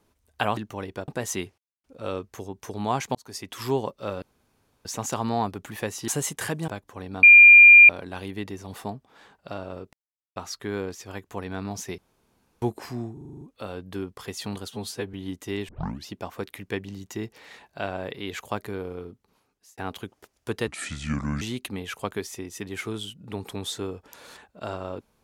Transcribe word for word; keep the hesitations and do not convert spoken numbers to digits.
Alors, pour les pas passés, euh, pour, pour moi, je pense que c'est toujours euh, sincèrement un peu plus facile. Ça, c'est très bien pour les mamans, euh, l'arrivée des enfants, euh, parce que c'est vrai que pour les mamans, c'est beaucoup euh, de pression, de responsabilité, aussi parfois de culpabilité, euh, et je crois que c'est un truc peut-être physiologique, mais je crois que c'est, c'est des choses dont on se... Euh,